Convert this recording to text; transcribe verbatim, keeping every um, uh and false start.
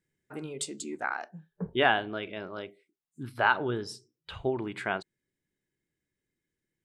avenue to do that. Yeah, and like and like that was totally trans